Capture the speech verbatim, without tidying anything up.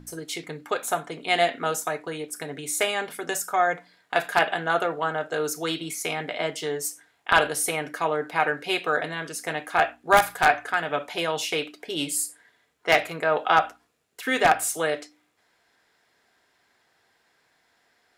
so that you can put something in it. Most likely it's going to be sand for this card. I've cut another one of those wavy sand edges out of the sand colored pattern paper, and then I'm just going to cut, rough cut, kind of a pail shaped piece that can go up through that slit.